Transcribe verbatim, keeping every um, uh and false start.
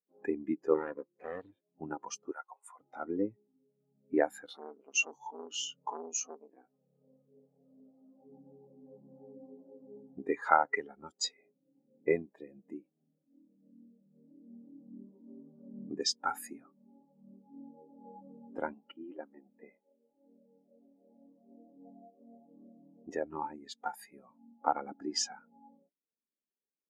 te invito a adoptar una postura confortable y a cerrar los ojos con suavidad. Deja que la noche entre en ti. Despacio, tranquilamente. Ya no hay espacio para la prisa.